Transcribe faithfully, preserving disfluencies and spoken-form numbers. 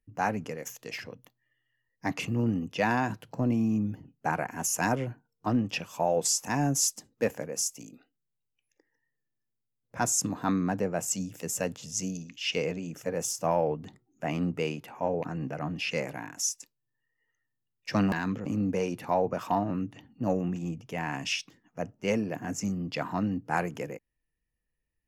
برگرفته شد. اکنون جهد کنیم بر اثر آنچه خواسته است بفرستیم. پس محمد وصیف سجزی شعری فرستاد و این بیت ها اندر آن شعر است. چون امر این بیت ها بخواند نومید گشت و دل از این جهان برگرفت.